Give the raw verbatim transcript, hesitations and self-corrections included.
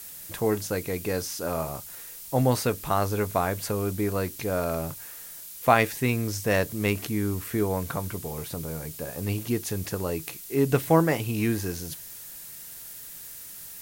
towards like I guess uh, almost a positive vibe. So it would be like uh, five things that make you feel uncomfortable or something like that. And he gets into like it, the format he uses is